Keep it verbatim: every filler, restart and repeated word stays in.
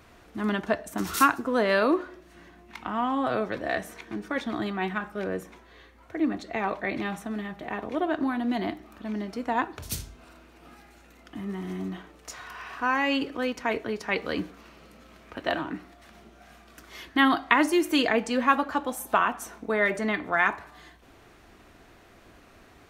I'm gonna put some hot glue all over this. Unfortunately, my hot glue is pretty much out right now, so I'm gonna have to add a little bit more in a minute, but I'm gonna do that. And then tightly, tightly, tightly put that on. Now, as you see, I do have a couple spots where I didn't wrap.